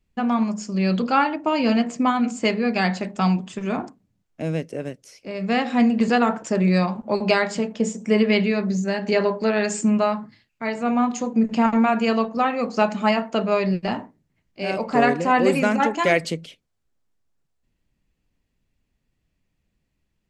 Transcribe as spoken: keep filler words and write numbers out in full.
anlatılıyordu galiba. Yönetmen seviyor gerçekten bu türü. Evet, evet. E, ve hani güzel aktarıyor. O gerçek kesitleri veriyor bize. Diyaloglar arasında her zaman çok mükemmel diyaloglar yok. Zaten hayat da böyle. E, o Hayat da öyle. O karakterleri yüzden çok izlerken gerçek.